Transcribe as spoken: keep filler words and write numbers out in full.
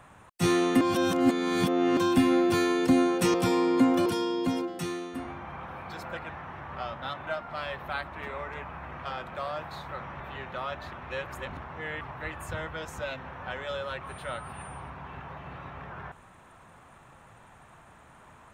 Just picking, uh, mounted up my factory ordered uh, Dodge from View Dodge. They have very great service and I really like the truck.